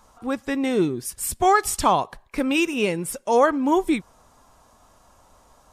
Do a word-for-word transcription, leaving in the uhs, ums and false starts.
with the news, sports talk, comedians, or movie